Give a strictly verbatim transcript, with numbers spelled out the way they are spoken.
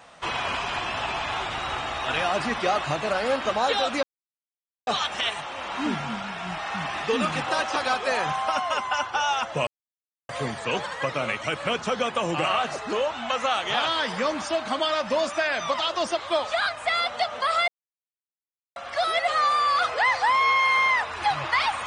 अरे आज ये क्या खाकर आए हैं, कमाल कर दिया। बात है। दोनों कितना अच्छा गाते हैं। योंगसुक, पता नहीं था इतना अच्छा गाता होगा। आज तो मजा आ गया। हाँ, योंगसुक हमारा दोस्त है, बता दो सबको। योंगसुक तुम बहुत